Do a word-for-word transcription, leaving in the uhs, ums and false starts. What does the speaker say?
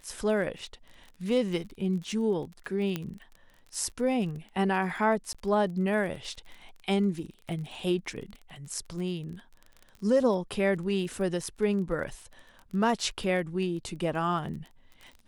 flourished, vivid in jeweled green. Spring, and our heart's blood nourished envy and hatred and spleen. Little cared we for the spring birth, much cared we to get on.